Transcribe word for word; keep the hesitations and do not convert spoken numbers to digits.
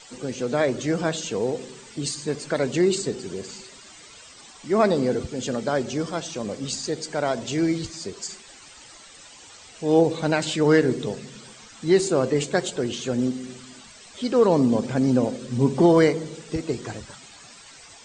福音書だいじゅうはち章いっ節からじゅういち節です。ヨハネによる福音書のだいじゅうはち章のいっ節からじゅういち節。こう話し終えると、イエスは弟子たちと一緒にキドロンの谷の向こうへ出て行かれた。